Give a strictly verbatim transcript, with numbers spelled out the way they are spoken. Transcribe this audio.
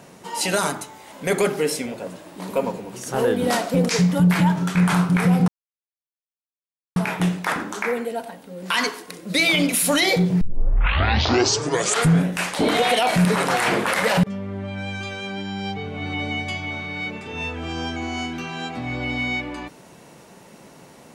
Siranti. May God bless you mukama. Mukama kumukisa. Hallelujah. And being free. Yes, blessed. Look it up. Yeah.